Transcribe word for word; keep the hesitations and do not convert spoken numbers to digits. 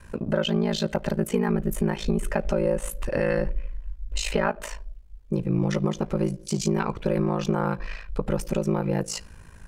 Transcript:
wrażenie, że ta tradycyjna medycyna chińska to jest y, świat, nie wiem, może można powiedzieć dziedzina, o której można po prostu rozmawiać